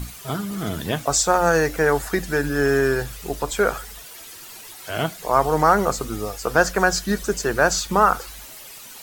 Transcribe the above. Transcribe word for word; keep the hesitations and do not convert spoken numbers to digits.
Ah, ja. Og så øh, kan jeg jo frit vælge operatør. Ja. Og abonnement og så videre. Så hvad skal man skifte til? Hvad er smart?